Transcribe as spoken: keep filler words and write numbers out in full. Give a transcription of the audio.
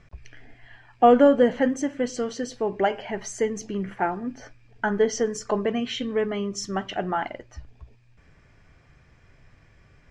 Although defensive resources for Black have since been found, Anderson's combination remains much admired.